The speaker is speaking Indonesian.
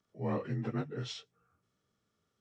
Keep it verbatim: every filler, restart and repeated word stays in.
while internet is